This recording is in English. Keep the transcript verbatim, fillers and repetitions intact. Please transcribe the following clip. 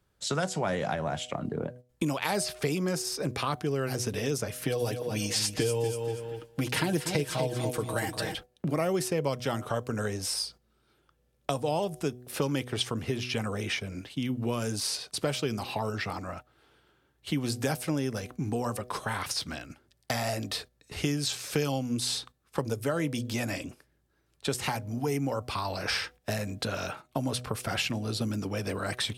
So that's why I latched onto it. You know, as famous and popular as it is, I feel like we still, we kind of take Halloween for granted. What I always say about John Carpenter is, of all of the filmmakers from his generation, he was, especially in the horror genre, he was definitely like more of a craftsman. And his films from the very beginning just had way more polish and uh, almost professionalism in the way they were executed.